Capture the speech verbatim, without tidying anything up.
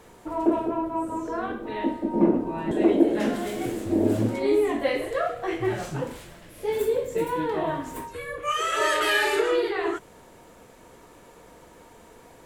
Super. Voilà. Félicitations. Ça y est, c'est ça.